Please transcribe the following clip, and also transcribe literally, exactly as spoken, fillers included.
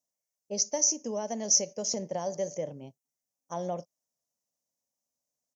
Està situada en el sector central del terme, al nord-est.